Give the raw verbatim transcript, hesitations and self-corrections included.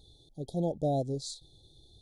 I cannot bear this.